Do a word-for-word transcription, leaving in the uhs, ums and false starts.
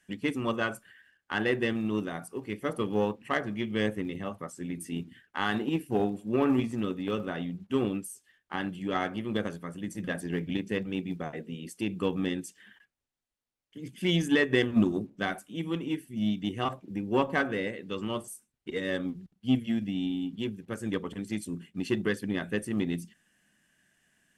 educate mothers and let them know that, okay, first of all, try to give birth in a health facility. And if for one reason or the other you don't, and you are giving birth at a facility that is regulated maybe by the state government, please let them know that even if the, the health, the worker there does not um, give you the, give the person the opportunity to initiate breastfeeding at thirty minutes,